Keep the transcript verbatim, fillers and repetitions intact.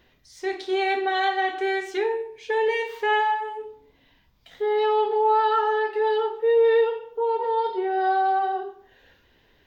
Ce qui est mal à tes yeux, je l'ai fait. Crée en moi un cœur pur, ô mon Dieu.